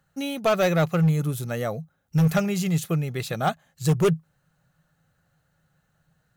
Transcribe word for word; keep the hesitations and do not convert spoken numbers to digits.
नि बादायग्राफोरनि रुजुनायाव नोंथांनि जिनिसफोरनि बेसेना जोबोद